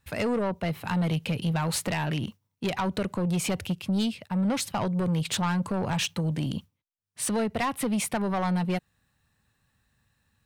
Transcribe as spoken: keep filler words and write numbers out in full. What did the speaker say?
v Európe, v Amerike i v Austrálii. Je autorkou desiatky kníh a množstva odborných článkov a štúdií. Svoje práce vystavovala na viac